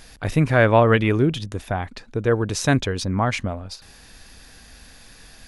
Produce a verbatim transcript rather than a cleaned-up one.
I think I have already alluded to the fact that there were dissenters in Marshmallows.